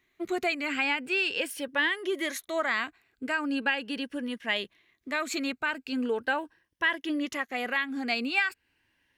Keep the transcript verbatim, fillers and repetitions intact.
आं फोथायनो हाया दि एसेबां गिदिर स्ट'रआ गावनि बायगिरिफोरनिफ्राय गावसिनि पार्किं ल'टआव पार्किंनि थाखाय रां होनायनि आसा